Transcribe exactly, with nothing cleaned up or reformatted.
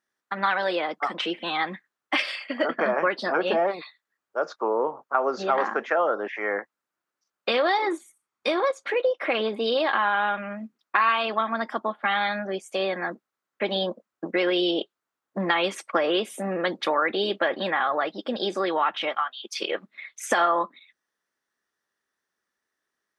I'm not really a country oh. fan, okay. unfortunately. Okay, that's cool. How was yeah. how was Coachella this year? It was it was pretty crazy. Um, I went with a couple friends. We stayed in a pretty really nice place in majority, but you know, like you can easily watch it on YouTube. So